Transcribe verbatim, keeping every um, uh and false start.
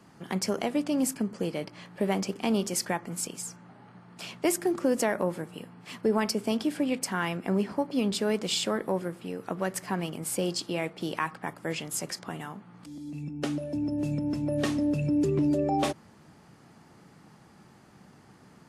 until everything is completed, preventing any discrepancies. This concludes our overview. We want to thank you for your time, and we hope you enjoyed the short overview of what's coming in Sage E R P A C P A C version six point oh.